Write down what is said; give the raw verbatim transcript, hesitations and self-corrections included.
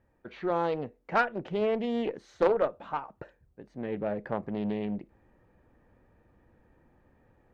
We're trying cotton candy soda pop. It's made by a company named